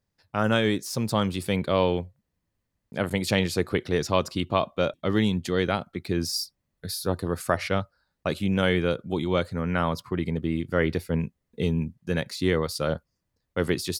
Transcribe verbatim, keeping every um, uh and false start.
I know it's sometimes you think, oh, everything's changing so quickly, it's hard to keep up. But I really enjoy that because it's like a refresher. Like, you know that what you're working on now is probably going to be very different in the next year or so. Whether it's just